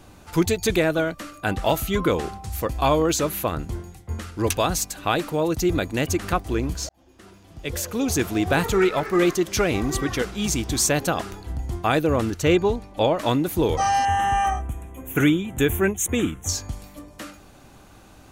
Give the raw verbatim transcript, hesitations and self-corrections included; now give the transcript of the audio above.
Put it together and off you go for hours of fun. Robust, high-quality magnetic couplings, exclusively battery-operated trains which are easy to set up, either on the table or on the floor. Three different speeds.